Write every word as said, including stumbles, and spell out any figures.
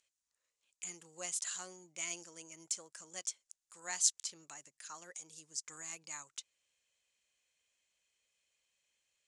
and West hung dangling until Colette grasped him by the collar and he was dragged out.